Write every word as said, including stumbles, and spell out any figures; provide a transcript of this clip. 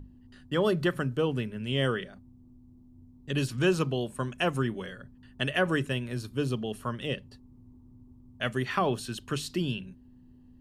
the only different building in the area. It is visible from everywhere, and everything is visible from it. Every house is pristine.